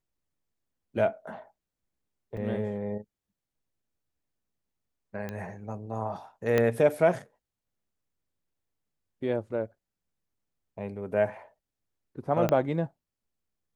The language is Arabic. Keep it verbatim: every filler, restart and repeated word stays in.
لا. ماشي. آه، لا اله الا الله. آه، فيها فراخ. فيها فراخ. حلو ده. تتعمل آه، بعجينة.